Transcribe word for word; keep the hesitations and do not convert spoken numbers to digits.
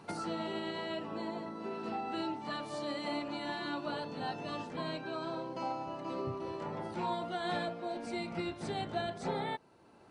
Wierny bym zawsze miała dla każdego słowa pociechy, przebaczenia.